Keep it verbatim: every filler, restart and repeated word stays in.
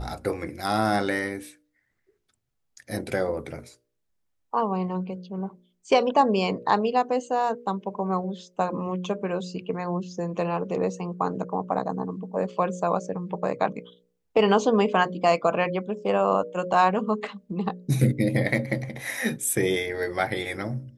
abdominales, entre otras. Ah, bueno, qué chulo. Sí, a mí también. A mí la pesa tampoco me gusta mucho, pero sí que me gusta entrenar de vez en cuando como para ganar un poco de fuerza o hacer un poco de cardio. Pero no soy muy fanática de correr, yo prefiero trotar o caminar. Sí, me imagino.